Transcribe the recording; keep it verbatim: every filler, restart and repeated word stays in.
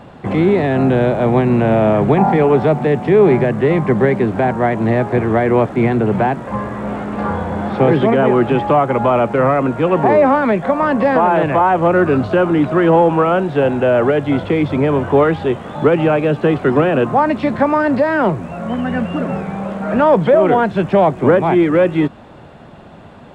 And uh, when uh, Winfield was up there, too, he got Dave to break his bat right in half, hit it right off the end of the bat. So here's the guy we were just talking about up there, Harmon Killebrew. Hey, Harmon, come on down Five, a minute. five hundred seventy-three home runs, and uh, Reggie's chasing him, of course. Uh, Reggie, I guess, takes for granted. Why don't you come on down? Where am I going to put him? No, Bill Scooter. wants to talk to him. Reggie, Reggie.